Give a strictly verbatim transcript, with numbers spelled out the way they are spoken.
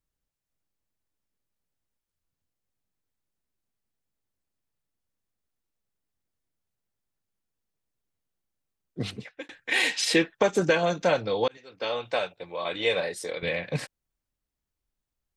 出発ダウンタウンの終わりのダウンタウンってもうありえないですよね。